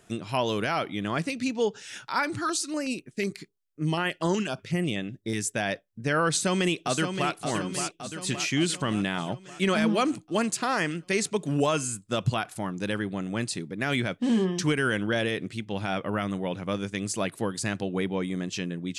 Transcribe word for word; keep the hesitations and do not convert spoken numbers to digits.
hollowed out. You know, I think people, I'm personally think my own opinion is that there are so many other so platforms many, other to plat- choose from now. You know, at one one time, Facebook was the platform that everyone went to, but now you have mm. Twitter and Reddit, and people have around the world have other things like, for example, Weibo you mentioned and WeChat